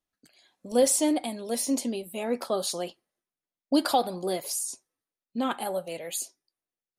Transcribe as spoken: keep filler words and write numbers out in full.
Listen and listen to me very closely. We call them lifts, not elevators.